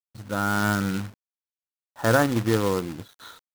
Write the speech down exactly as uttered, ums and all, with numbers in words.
Ben herhangi bir ev olabilir.